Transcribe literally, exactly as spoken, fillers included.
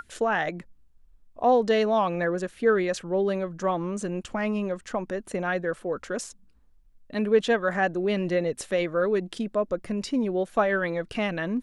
flag. All day long there was a furious rolling of drums and twanging of trumpets in either fortress, and whichever had the wind in its favor would keep up a continual firing of cannon,